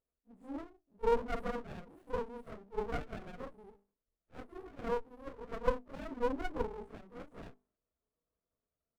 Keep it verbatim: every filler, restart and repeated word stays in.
जून दोन हजार बावीस रोजी संपलेल्या कालावधीत अखिल भारतीय उदगीर नोंदणी संघाचा